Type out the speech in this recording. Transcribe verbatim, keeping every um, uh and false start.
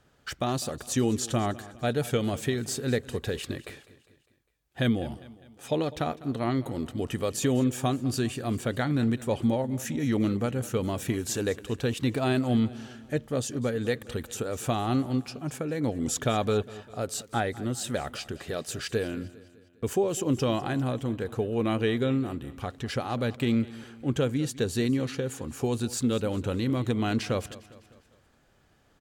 Spaßaktionstag bei der Firma Fehls Elektrotechnik. Hemmoor. Voller Tatendrang und Motivation fanden sich am vergangenen Mittwochmorgen vier Jungen bei der Firma Fehls Elektrotechnik ein, um etwas über Elektrik zu erfahren und ein Verlängerungskabel als eigenes Werkstück herzustellen. Bevor es unter Einhaltung der Corona-Regeln an die praktische Arbeit ging, unterwies der Seniorchef und Vorsitzender der Unternehmergemeinschaft